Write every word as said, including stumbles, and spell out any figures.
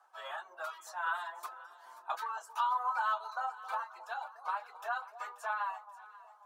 The end of time. I was on, I was up like a duck, like a duck that died.